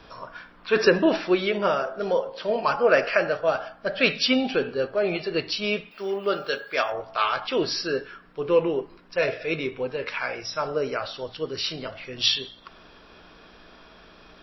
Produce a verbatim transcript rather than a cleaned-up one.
所以整部福音啊，那么从马窦来看的话，那最精准的关于这个基督论的表达，就是伯多禄在腓立伯的凯撒勒雅所做的信仰宣誓。